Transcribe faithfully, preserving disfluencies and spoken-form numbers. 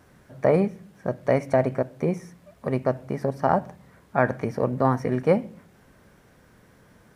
सत्ताईस, सत्ताईस चार इकतीस और इकतीस और सात अड़तीस और दो हासिल के